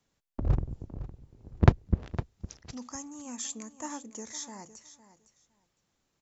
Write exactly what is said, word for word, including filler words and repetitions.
ну конечно так держать